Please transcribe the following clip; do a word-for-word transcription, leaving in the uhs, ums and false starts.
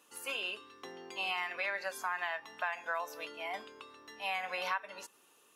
see, and we were just on a fun girls' weekend, and we happened to be